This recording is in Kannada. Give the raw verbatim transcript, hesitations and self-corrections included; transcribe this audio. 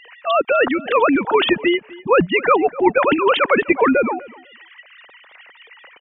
ಆತ ಯುದ್ಧವನ್ನು ಘೋಷಿಸಿ ವಜ್ಜಿಕ ಒಕ್ಕೂಟವನ್ನು ವಶಪಡಿಸಿಕೊಂಡನು.